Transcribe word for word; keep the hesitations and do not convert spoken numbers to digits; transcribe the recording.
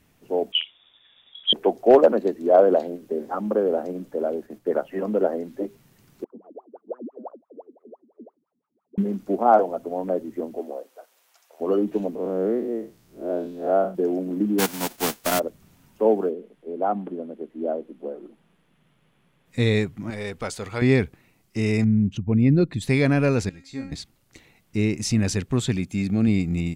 Se tocó la necesidad de la gente, el hambre de la gente, la desesperación de la gente. Me empujaron a tomar una decisión como esta. Como lo he dicho un montón de veces, de un líder no puede estar sobre el hambre y la necesidad de su pueblo. Eh, eh, Pastor Javier, eh, suponiendo que usted ganara las elecciones, eh, sin hacer proselitismo ni, ni